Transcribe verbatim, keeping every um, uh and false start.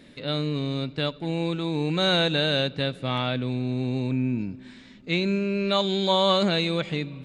أن تقولوا ما لا تفعلون إن الله يحب